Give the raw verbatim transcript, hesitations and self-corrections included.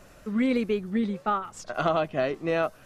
really big, really fast. Oh, okay. Now,